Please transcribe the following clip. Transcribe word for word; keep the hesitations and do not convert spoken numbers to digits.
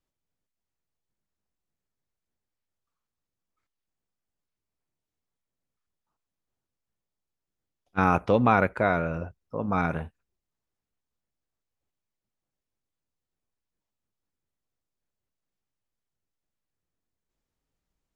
Ah, tomara, cara. Tomara.